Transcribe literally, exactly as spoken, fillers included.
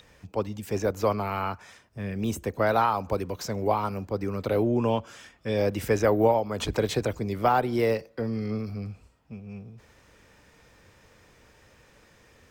un po' di difese a zona eh, miste qua e là, un po' di box and one, un po' di uno tre uno, eh, difese a uomo, eccetera, eccetera, quindi varie... Um, um,